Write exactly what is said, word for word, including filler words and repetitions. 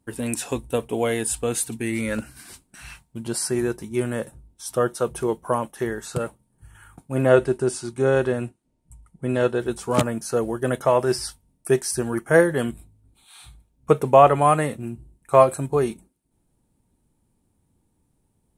everything's hooked up the way it's supposed to be, and we just see that the unit starts up to a prompt here. So we know that this is good, and we know that it's running. So we're going to call this fixed and repaired and put the bottom on it and call it complete.